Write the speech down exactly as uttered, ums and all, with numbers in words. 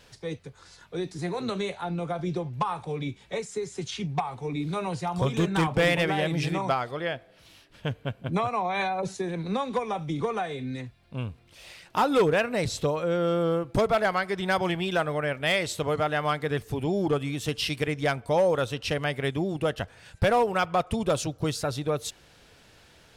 Aspetta, ho detto secondo me hanno capito Bacoli, S S C Bacoli. No, no, siamo con tutto il Napoli, bene per gli amici N, di no? Bacoli, eh. no, no, eh, non con la B, con la N. Mm. Allora Ernesto, eh, poi parliamo anche di Napoli-Milano con Ernesto, poi parliamo anche del futuro, di se ci credi ancora, se ci hai mai creduto, eccetera. Però una battuta su questa situazione.